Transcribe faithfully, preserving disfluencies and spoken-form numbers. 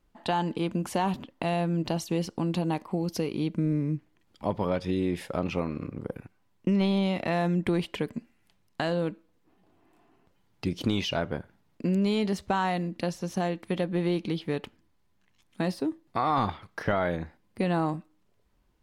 dann eben gesagt, ähm, dass wir es unter Narkose eben operativ anschauen werden. Nee, ähm, durchdrücken. Also die Kniescheibe. Nee, das Bein, dass es halt wieder beweglich wird. Weißt du? Ah, geil. Genau.